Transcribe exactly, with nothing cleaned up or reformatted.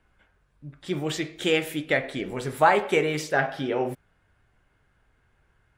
que você quer ficar aqui, você vai querer estar aqui.